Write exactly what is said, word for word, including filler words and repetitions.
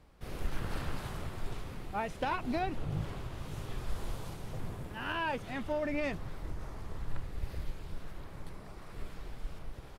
All right, stop, good. Nice, and forward again.